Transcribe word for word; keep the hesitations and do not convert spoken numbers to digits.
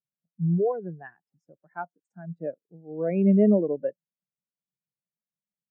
more than that. So perhaps it's time to rein it in a little bit.